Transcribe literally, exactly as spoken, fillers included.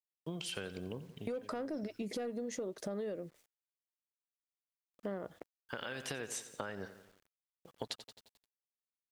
Bunu mu söyledin lan? Yok kanka, İlker Gümüşoluk tanıyorum. Ha. Ha evet evet aynı. O